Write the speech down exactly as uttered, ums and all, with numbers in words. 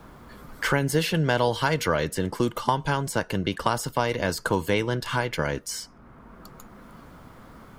Transition metal hydrides include compounds that can be classified as covalent hydrides.